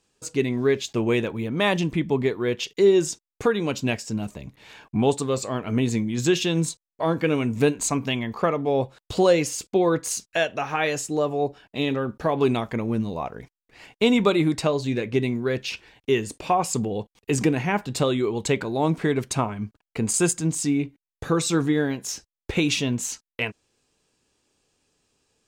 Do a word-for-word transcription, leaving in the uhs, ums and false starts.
getting rich the way that we imagine people get rich is pretty much next to nothing. Most of us aren't amazing musicians, aren't going to invent something incredible, play sports at the highest level, and are probably not going to win the lottery. Anybody who tells you that getting rich is possible is going to have to tell you it will take a long period of time, consistency, perseverance, patience, and